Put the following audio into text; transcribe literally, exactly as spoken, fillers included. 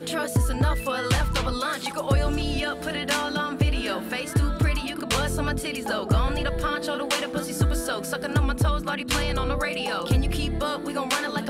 Trust is enough for a leftover lunch. You can oil me up, put it all on video. Face too pretty, you can bust on my titties though. Gon' need a poncho the way the pussy super soaked. Sucking on my toes, Lottie playing on the radio. Can you keep up? We gon' run it like a